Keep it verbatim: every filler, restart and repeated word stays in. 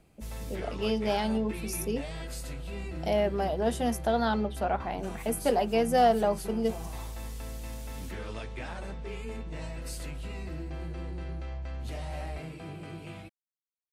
الأجازة يعني وفي الصيف آه ما نقدرش نستغنى عنه بصراحة. يعني بحس الأجازة لو فضلت